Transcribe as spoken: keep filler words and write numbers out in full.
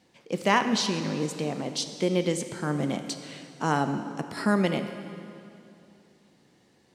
If that machinery is damaged, then it is permanent, um, a permanent